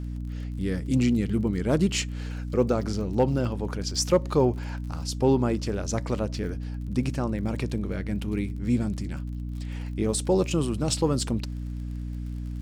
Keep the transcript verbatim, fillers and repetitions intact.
Je inžinier Ľubomír Radič, rodák z Lomného v okrese Stropkov a spolumajiteľ a zakladateľ digitálnej marketingovej agentúry Vivantina. Jeho spoločnosť už na slovenskom